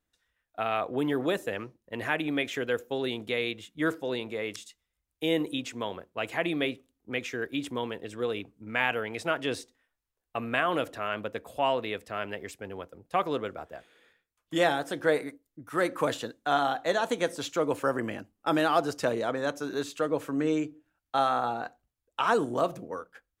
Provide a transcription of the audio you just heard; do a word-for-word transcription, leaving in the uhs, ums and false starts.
uh, when you're with them, and how do you make sure they're fully engaged, you're fully engaged in each moment? Like, how do you make, make sure each moment is really mattering? It's not just amount of time, but the quality of time that you're spending with them. Talk a little bit about that. Yeah, that's a great, great question. Uh, and I think that's a struggle for every man. I mean, I'll just tell you, I mean, that's a, a struggle for me. Uh, I love to work.